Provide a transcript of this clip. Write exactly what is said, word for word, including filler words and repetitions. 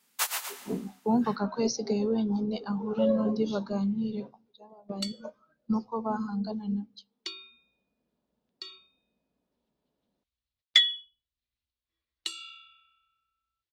wumvaga ko yasigaye wenyine ahure n'undi baganire ku byababayeho n'uko bahangana nabyo